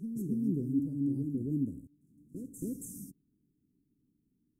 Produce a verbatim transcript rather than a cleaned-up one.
Stand and unlock the window. Let's... let's